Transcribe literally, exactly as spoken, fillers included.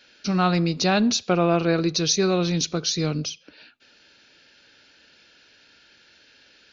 Personal i mitjans per a la realització de les inspeccions.